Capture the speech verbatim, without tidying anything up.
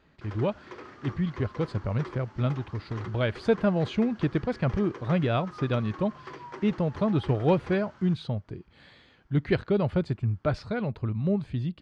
les doigts. Et puis le Q R code, ça permet de faire plein d'autres choses. Bref, cette invention, qui était presque un peu ringarde ces derniers temps, est en train de se refaire une santé. Le Q R code, en fait, c'est une passerelle entre le monde physique